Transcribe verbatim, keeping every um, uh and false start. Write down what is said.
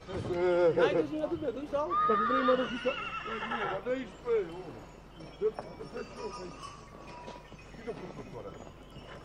Ai, tu não é do meu, dois só. Tá com três modas aqui só. Olha isso, pô.